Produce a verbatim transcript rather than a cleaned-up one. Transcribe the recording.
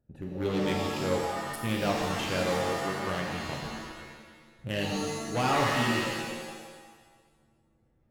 to really make the joke stand out in the shadow of Brian Hinkle. And while he